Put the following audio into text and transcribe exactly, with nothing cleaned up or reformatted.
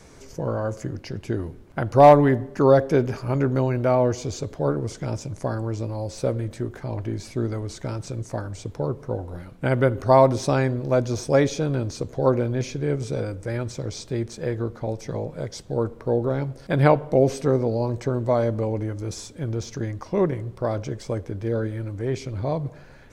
for our future too. I'm proud we've directed one hundred million dollars to support Wisconsin farmers in all seventy-two counties through the Wisconsin Farm Support Program. And I've been proud to sign legislation and support initiatives that advance our state's agricultural export program and help bolster the long-term viability of this industry, including projects like the Dairy Innovation Hub